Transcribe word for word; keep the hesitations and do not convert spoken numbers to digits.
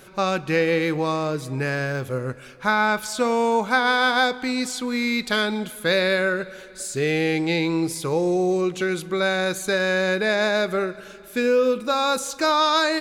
A day was never half so happy, sweet and fair, singing soldiers blessed ever filled the sky.